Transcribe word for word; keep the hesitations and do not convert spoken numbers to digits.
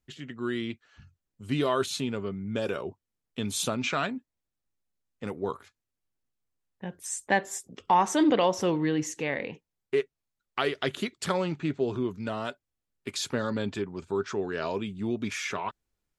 sixty degree V R scene of a meadow in sunshine, and it worked. That's that's awesome, but also really scary. It I, I keep telling people who have not experimented with virtual reality, you will be shocked